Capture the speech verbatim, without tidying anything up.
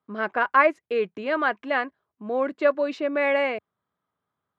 म्हाका आयज A T एमांतल्यान मोडचे पयशे मेळ्ळे.